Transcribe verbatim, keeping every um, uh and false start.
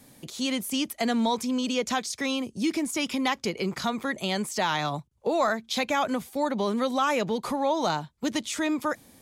Heated seats and a multimedia touchscreen, you can stay connected in comfort and style. Or check out an affordable and reliable Corolla with a trim for